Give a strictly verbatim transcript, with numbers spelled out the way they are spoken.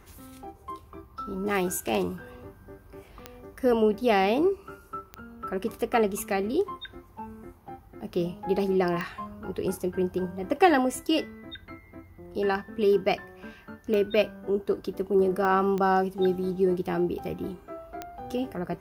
Okay, nice kan? Kemudian kalau kita tekan lagi sekali, okay, dia dah hilang lah untuk instant printing. Dan tekan lama sikit, ialah playback. Playback untuk kita punya gambar, kita punya video yang kita ambil tadi. Okay, kalau kata